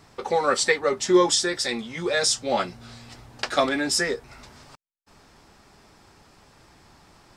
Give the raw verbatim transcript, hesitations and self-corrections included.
the corner of State Road two oh six and U S one. Come in and see it.